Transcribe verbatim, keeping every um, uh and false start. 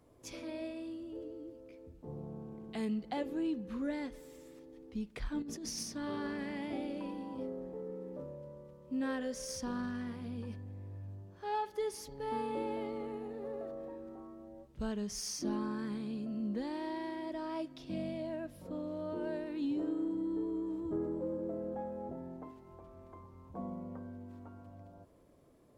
Take, and every breath becomes a sigh, not a sigh of despair, but a sign that I care for you.